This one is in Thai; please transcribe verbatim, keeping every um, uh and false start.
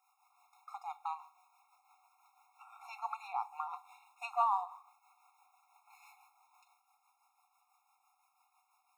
เข้าใจปะพี่ก็ไม่ได้อยากมาพี่ก็